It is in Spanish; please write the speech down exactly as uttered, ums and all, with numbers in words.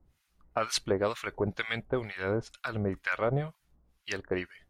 Ha desplegado frecuentemente unidades al Mediterráneo y al Caribe.